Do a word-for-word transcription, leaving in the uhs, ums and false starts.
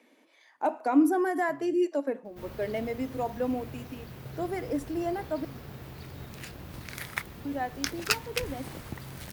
अब कम समझ आती थी तो फिर होमवर्क करने में भी प्रॉब्लम होती थी। तो फिर इसलिए ना कभी जाती थी क्या मुझे वैसे